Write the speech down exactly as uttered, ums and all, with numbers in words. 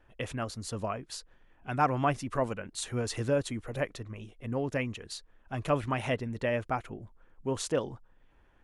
if Nelson survives, and that almighty Providence, who has hitherto protected me in all dangers, and covered my head in the day of battle, will still,